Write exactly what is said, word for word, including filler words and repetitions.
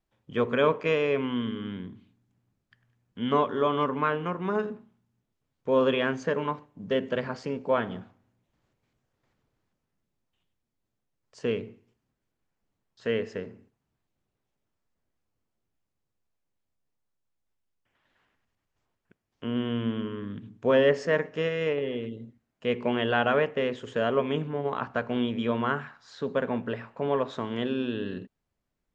Yo creo que mm, no, lo normal, normal, podrían ser unos de tres a cinco años. Sí, sí, sí. Mm, puede ser que, que con el árabe te suceda lo mismo, hasta con idiomas súper complejos como lo son el,